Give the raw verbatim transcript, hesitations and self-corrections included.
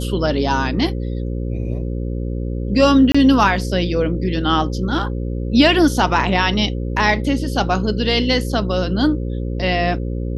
suları yani. Hı-hı. Gömdüğünü varsayıyorum gülün altına. Yarın sabah yani ertesi sabah Hıdrellez sabahının e,